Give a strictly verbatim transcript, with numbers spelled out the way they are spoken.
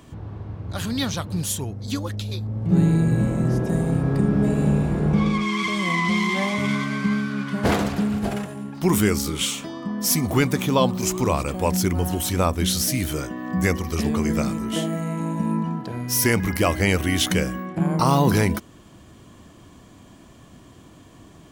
A reunião já começou e eu aqui. Por vezes, cinquenta quilómetros por hora pode ser uma velocidade excessiva dentro das localidades. Sempre que alguém arrisca, há alguém que